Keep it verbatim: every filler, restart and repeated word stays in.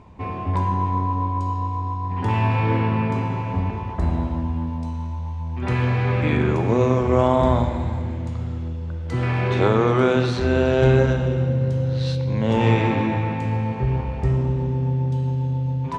You were wrong to resist me.